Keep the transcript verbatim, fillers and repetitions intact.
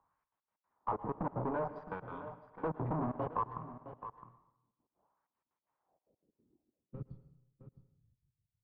على فكرة في ناس كانت كلمة نقطة